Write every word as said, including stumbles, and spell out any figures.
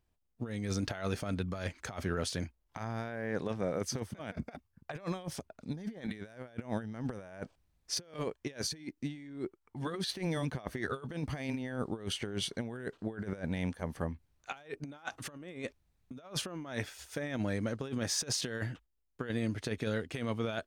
ring is entirely funded by coffee roasting. I love that. That's so fun. I don't know if maybe I knew that, but I don't remember that. So yeah, so you, you roasting your own coffee, Urban Pioneer Roasters, and where where did that name come from? I not from me. That was from my family. I believe my sister, Brittany in particular, came up with that.